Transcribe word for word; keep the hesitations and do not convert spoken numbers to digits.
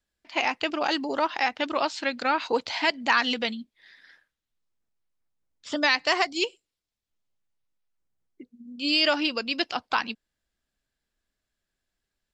اعتبره قلبه وراح، اعتبره قصر جراح وتهد على اللي بنيه. سمعتها دي؟ دي رهيبة، دي بتقطعني.